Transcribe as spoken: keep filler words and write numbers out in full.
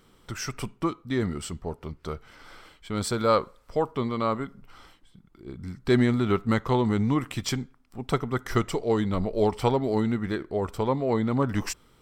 şu tuttu diyemiyorsun Portland'da. Şimdi mesela Portland'ın abi Damian Lillard, McCollum ve Nurkic'in bu takımda kötü oynama, ortalama oyunu bile ortalama oynama lüks